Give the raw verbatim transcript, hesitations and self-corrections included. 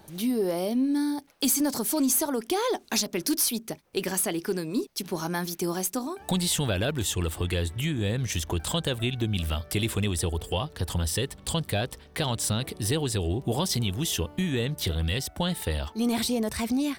Dieu aime... Et c'est notre fournisseur local? J'appelle tout de suite. Et grâce à l'économie, tu pourras m'inviter au restaurant. Conditions valables sur l'offre gaz Dieu aime jusqu'au trente avril deux mille vingt. Téléphonez au zéro trois quatre-vingt-sept trente-quatre quarante-cinq zéro zéro ou renseignez-vous sur u m tiret m s point f r. L'énergie est notre avenir.